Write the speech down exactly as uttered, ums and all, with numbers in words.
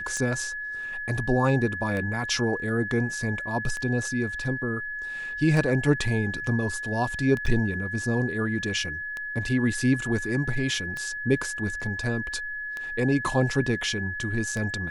success, and blinded by a natural arrogance and obstinacy of temper, he had entertained the most lofty opinion of his own erudition, and he received with impatience, mixed with contempt, any contradiction to his sentiments.